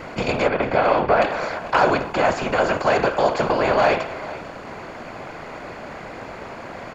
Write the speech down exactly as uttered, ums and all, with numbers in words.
he can give it a go, but I would guess he doesn't play, but ultimately, like,